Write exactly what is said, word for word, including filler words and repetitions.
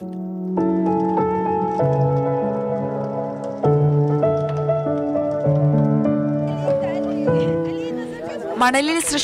മണലിൽ